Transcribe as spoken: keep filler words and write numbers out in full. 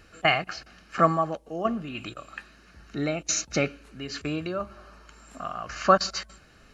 text from our own video. Let's check this video. Uh, first